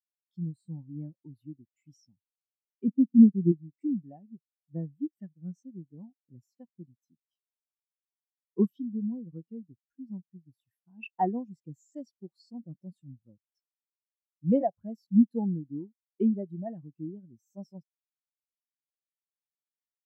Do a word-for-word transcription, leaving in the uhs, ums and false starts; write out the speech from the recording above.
qui ne sont rien aux yeux des puissants. Et ce qui n'est au début qu'une blague va vite faire grincer des dents la sphère politique. Au fil des mois, il recueille de plus en plus de suffrages, allant jusqu'à seize pour cent d'intention de vote. Mais la presse lui tourne le dos et il a du mal à recueillir les cinq cents